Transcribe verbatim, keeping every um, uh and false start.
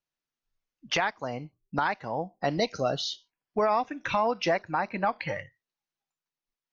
Jacqueline, Michael, and Nicholas were often called Jack, Mike, and Knockhead.